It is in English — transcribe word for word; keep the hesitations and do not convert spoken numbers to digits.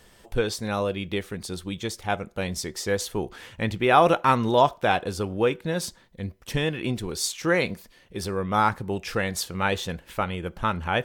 personality differences. We just haven't been successful. And to be able to unlock that as a weakness and turn it into a strength is a remarkable transformation. Funny the pun, hey?